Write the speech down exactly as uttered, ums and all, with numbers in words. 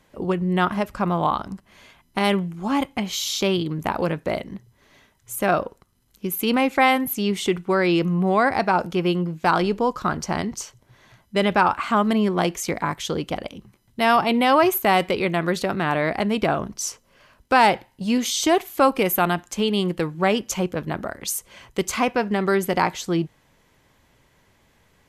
would not have come along. And what a shame that would have been. So, you see, my friends, you should worry more about giving valuable content than about how many likes you're actually getting. Now, I know I said that your numbers don't matter, and they don't, but you should focus on obtaining the right type of numbers, the type of numbers that actually